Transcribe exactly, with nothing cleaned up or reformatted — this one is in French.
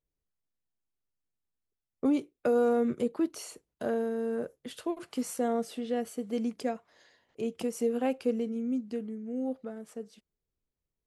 Oui, euh, écoute, euh, je trouve que c'est un sujet assez délicat et que c'est vrai que les limites de l'humour, ben, ça